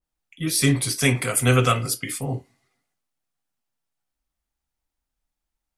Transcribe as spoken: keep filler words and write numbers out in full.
You seem to think I've never done this before.